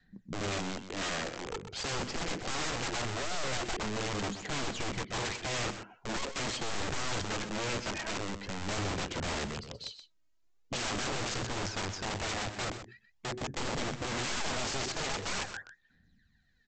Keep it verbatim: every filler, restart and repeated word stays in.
the uh, scientific knowledge of life in layman's terms, so you can understand what insulin does, what it means, and how you can manage it to run a business. Yeah, that makes a ton of sense. And I think it, it, it, it, it, it, it, it,